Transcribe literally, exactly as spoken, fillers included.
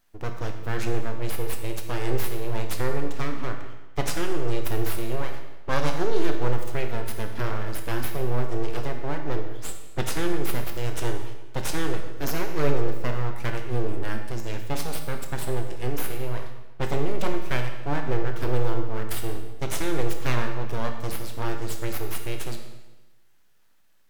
A book-like version of a recent States by N C U A chairman Tom Hart had signed leads N C U A. While they only have one of three votes, their power is vastly more than the other board members. The chairman sets the agenda. The chairman, as outlined in the Federal Credit Union Act, is the official spokesperson of the N C U A. With a new Democratic board member coming on board soon, the chairman's power will go up. This is why this recent speech is